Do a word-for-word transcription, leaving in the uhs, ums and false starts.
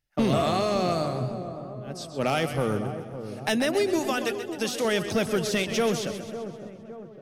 Oh. That's what I've heard. And then we move on to the story of Clifford Saint Joseph.